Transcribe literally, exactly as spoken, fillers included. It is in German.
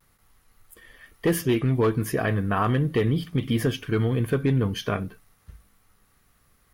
Deswegen wollten sie einen Namen, der nicht mit dieser Strömung in Verbindung stand.